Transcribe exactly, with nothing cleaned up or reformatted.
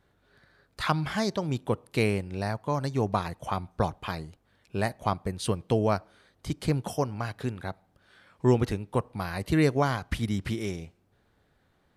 ทำให้ต้องมีกฎเกณฑ์แล้วก็นโยบายความปลอดภัยและความเป็นส่วนตัวที่เข้มข้นมากขึ้นครับรวมไปถึงกฎหมายที่เรียกว่า พี ดี พี เอ